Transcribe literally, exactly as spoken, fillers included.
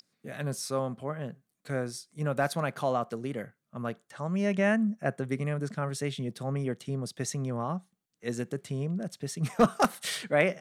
Yeah, and it's so important because, you know, that's when I call out the leader. I'm like, tell me again, at the beginning of this conversation, you told me your team was pissing you off. Is it the team that's pissing you off, right?